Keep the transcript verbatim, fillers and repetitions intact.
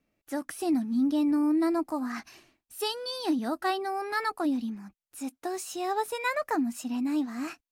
属性の人間の女の子は仙人や妖怪の女の子よりもずっと幸せなのかもしれないわ。